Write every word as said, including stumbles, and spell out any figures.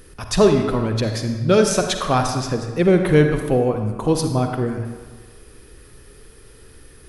I tell you, Comrade Jackson, no such crisis has ever occurred before in the course of my career.